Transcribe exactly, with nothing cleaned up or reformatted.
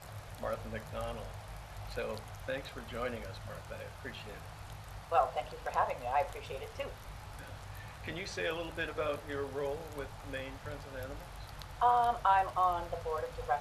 Martha McDonald. So thanks for joining us, Martha. I appreciate it. Well, thank you for having me. I appreciate it too. Can you say a little bit about your role with Maine Friends of Animals? Um, I'm on the board of directors